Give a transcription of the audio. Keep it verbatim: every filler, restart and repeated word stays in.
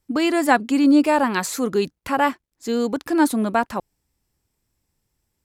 बै रोजाबगिरिनि गारांआ सुर गैथारा, जोबोद खोनासंनो बाथाव।